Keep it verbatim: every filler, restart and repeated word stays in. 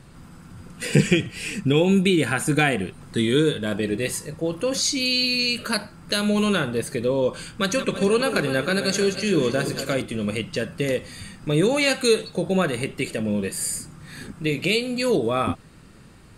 のんびりハスガエルというラベルです。今年買ったものなんですけど、まあ、ちょっとコロナ禍でなかなか焼酎を出す機会っていうのも減っちゃって、まあ、ようやくここまで減ってきたものです。で、原料は